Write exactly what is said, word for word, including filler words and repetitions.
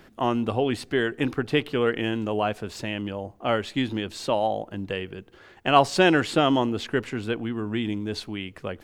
on the Holy Spirit, in particular in the life of Samuel, or excuse me, of Saul and David. And I'll center some on the scriptures that we were reading this week, like